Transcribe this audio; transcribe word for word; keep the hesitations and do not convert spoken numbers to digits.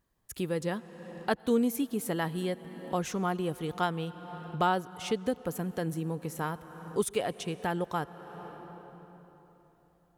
اس کی وجہ التونسی کی صلاحیت اور شمالی افریقہ میں بعض شدت پسند تنظیموں کے ساتھ اس کے اچھے تعلقات